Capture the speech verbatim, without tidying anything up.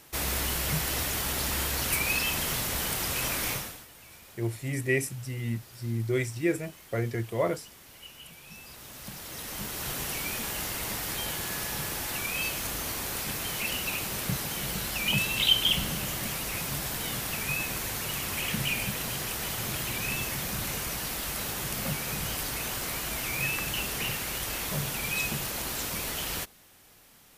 Eu fiz desse de, de dois dias, né? quarenta e oito horas.